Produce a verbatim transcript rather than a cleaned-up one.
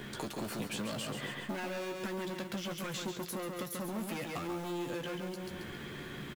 skutków nie przynoszą. No ale panie redaktorze, właśnie to co, to, co mówię, oni rolnicy...